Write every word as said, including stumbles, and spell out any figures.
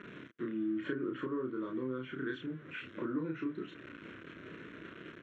الفولورز اللي عندهم مش فاكر اسمه كلهم شوترز.